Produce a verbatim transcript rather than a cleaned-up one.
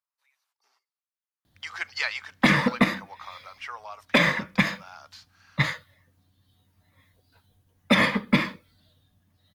You could, yeah, you could totally make a Wakanda. I'm sure a lot of people have done that.